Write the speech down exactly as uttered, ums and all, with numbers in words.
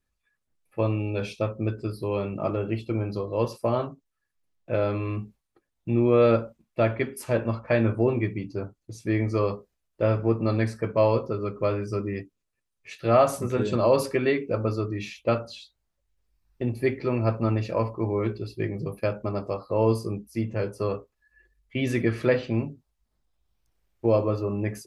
von der Stadtmitte so in alle Richtungen so rausfahren. Ähm, nur da gibt's halt noch keine Wohngebiete. Deswegen so, da wurde noch nichts gebaut. Also quasi so die Straßen sind schon Okay. ausgelegt, aber so die Stadtentwicklung hat noch nicht aufgeholt. Deswegen so fährt man einfach raus und sieht halt so riesige Flächen, wo aber so nichts